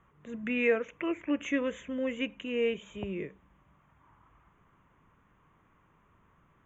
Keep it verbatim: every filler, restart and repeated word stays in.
Сбер, что случилось с Музи Кейси?